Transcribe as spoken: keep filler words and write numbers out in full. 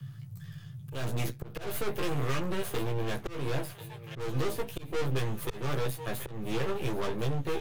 Tras disputarse tres rondas eliminatorias, los dos equipos vencedores ascendieron igualmente